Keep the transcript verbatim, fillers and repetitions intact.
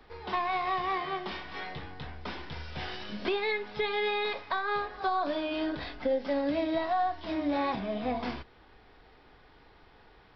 Been saving it all for you, 'cause only love can last.